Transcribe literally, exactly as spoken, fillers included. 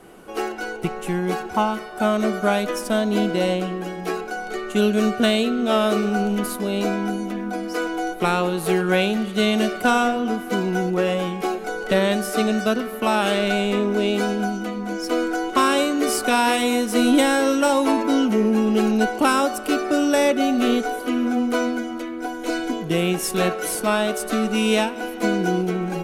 Picture a park on a bright sunny day, children playing on swings, flowers arranged in a colorful way, dancing on butterfly wings. High in the sky is a yellow balloon, and the clouds keep letting it through. The day slip slides to the afternoon.